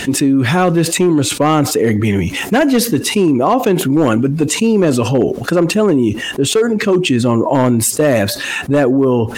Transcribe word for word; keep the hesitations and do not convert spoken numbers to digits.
into how this team responds to Eric Bieniemy. Not just the team, the offense won, but the team as a whole. Because I'm telling you, there's certain coaches on, on staffs that will